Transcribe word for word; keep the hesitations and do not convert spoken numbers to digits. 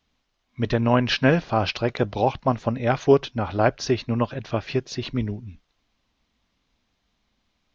Mit der neuen Schnellfahrstrecke braucht man von Erfurt nach Leipzig nur noch etwa vierzig Minuten